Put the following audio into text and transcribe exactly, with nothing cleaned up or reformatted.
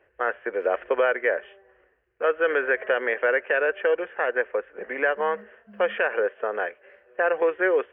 مسیر رفت و برگشت. لازم ذکر محور کرج چالوس هدف فاصله بیلقان تا شهرستانک در حوزه